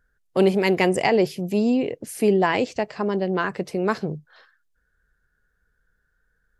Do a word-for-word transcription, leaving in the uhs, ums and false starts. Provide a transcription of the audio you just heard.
Und ich meine, ganz ehrlich, wie viel leichter kann man denn Marketing machen?